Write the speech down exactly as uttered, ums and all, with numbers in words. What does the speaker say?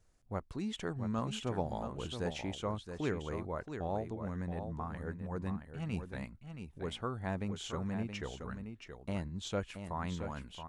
What pleased her most of all was that she saw clearly what all the women admired more than anything was her having so many children, and such fine ones.